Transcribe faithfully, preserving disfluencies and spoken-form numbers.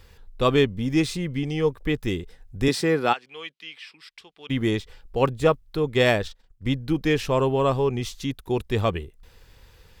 তবে বিদেশি বিনিয়োগ পেতে দেশের রাজনৈতিক সুষ্ঠু পরিবেশ, পর্যাপ্ত গ্যাস, বিদ্যুতের সরবরাহ নিশ্চিত করতে হবে